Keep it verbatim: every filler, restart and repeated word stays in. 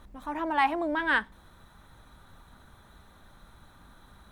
แล้วเขาทำอะไรให้มึงบ้างอะ